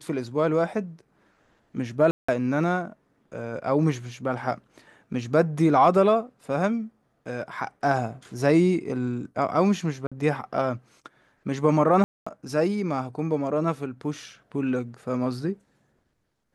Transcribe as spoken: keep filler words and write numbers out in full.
في الاسبوع الواحد مش بلحق ان انا آه، او مش مش بلحق، مش بدي العضلة فاهم آه، حقها زي ال... او أو مش مش بديها حقها، مش بمرنها زي ما هكون بمرنها في البوش بول ليج، فاهم قصدي؟